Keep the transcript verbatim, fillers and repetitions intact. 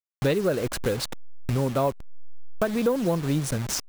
very well expressed, no doubt, but we don't want reasons.